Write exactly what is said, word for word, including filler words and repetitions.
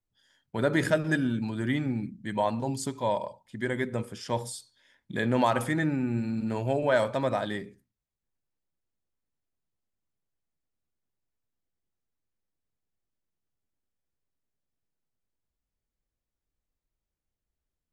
وده بيخلي المديرين بيبقى عندهم ثقة كبيرة جدا في الشخص، لأنهم عارفين إن هو يعتمد عليه.